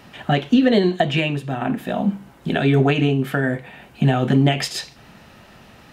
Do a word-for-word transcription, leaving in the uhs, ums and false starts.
Like, even in a James Bond film, you know, you're waiting for, you know, the next